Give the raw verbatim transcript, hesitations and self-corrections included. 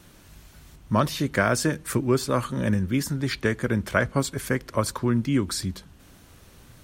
Manche Gase verursachen einen wesentlich stärkeren Treibhauseffekt als Kohlendioxid.